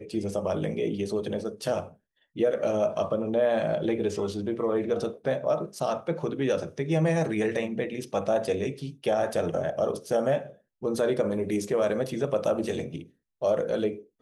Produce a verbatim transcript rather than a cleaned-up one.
चीजें संभाल लेंगे, ये सोचने से अच्छा यार अ, अपन उन्हें लाइक रिसोर्सेज भी प्रोवाइड कर सकते हैं और साथ पे खुद भी जा सकते हैं कि हमें रियल टाइम पे एटलीस्ट पता चले कि क्या चल रहा है, और उससे हमें उन सारी कम्युनिटीज के बारे में चीजें पता भी चलेंगी। और लाइक